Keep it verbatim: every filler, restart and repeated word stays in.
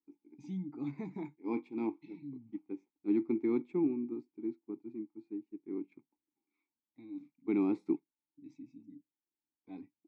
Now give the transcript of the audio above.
Cinco. Ocho, no, no, poquitas. No, yo conté ocho, uno, dos, tres, cuatro, cinco, seis, siete, ocho. Eh, Bueno, vas tú. Sí, sí, sí, sí. Dale.